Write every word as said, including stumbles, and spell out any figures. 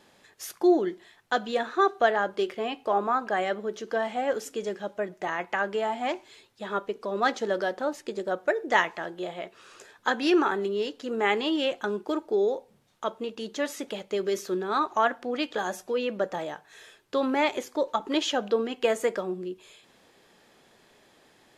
School, अब यहाँ पर आप देख रहे हैं कॉमा गायब हो चुका है, उसकी जगह पर दैट आ गया है। यहाँ पे कॉमा जो लगा था उसकी जगह पर दैट आ गया है। अब ये मानिए कि मैंने ये अंकुर को अपनी टीचर से कहते हुए सुना और पूरी क्लास को ये बताया, तो मैं इसको अपने शब्दों में कैसे कहूंगी?